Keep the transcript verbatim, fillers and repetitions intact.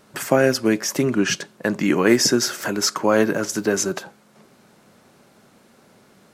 The fires were extinguished and the oasis fell as quiet as the desert.